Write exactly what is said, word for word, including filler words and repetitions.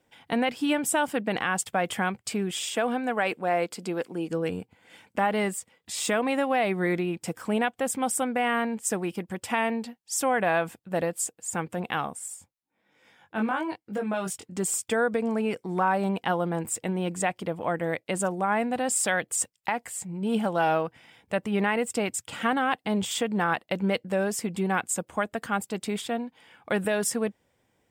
and that he himself had been asked by Trump to show him the right way to do it legally. That is, show me the way, Rudy, to clean up this Muslim ban so we could pretend, sort of, that it's something else. Among the most disturbingly lying elements in the executive order is a line that asserts ex nihilo that the United States cannot and should not admit those who do not support the Constitution or those who would